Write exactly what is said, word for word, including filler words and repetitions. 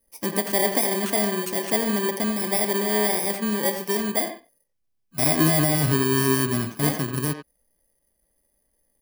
انت اتفرجت على مثلا مسلسل لما تم اداء اسم الاشجان ده؟ لا لا لا هو انا اتفرجت